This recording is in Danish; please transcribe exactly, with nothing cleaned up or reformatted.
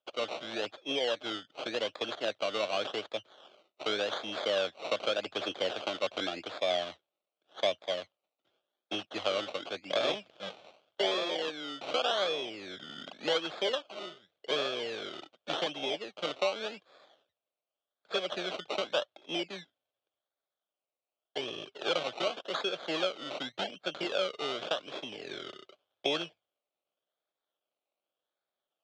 Så sige, at udover det sikkert er kuldesnært, der er ved at rejse efter, så vil jeg sige, så, så falder det på sin kasse, så man godt kan mærke det fra, fra, fra de højere foransætninger. Ja. Øh, så er der øh, Marie Fuller øh, i San Diego, Californien. femogtyve september nitten otteoghalvfjerds, der sidder Fuller i sin bil, parkeret øh, sammen med sin øh, otte